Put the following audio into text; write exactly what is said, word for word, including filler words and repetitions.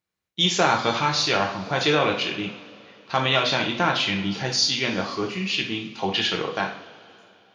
伊萨和哈希尔很快接到了指令，他们要向一大群离开戏院的荷军士兵投掷手榴弹。